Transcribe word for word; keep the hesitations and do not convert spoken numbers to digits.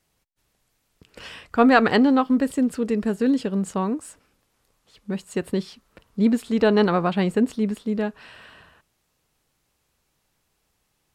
Kommen wir am Ende noch ein bisschen zu den persönlicheren Songs. Ich möchte es jetzt nicht Liebeslieder nennen, aber wahrscheinlich sind es Liebeslieder.